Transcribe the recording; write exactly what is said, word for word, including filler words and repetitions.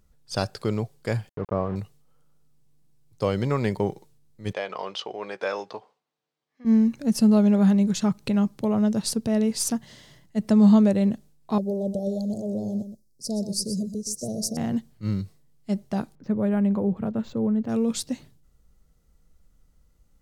sätkynukke, joka on toiminut niin kuin miten on suunniteltu. Mm, että se on toiminut vähän niin kuin shakkinappulana tässä pelissä. Että Mohamedin avulla Diana ollaan saatu siihen pisteeseen, mm. että se voidaan niin kuin uhrata suunnitellusti.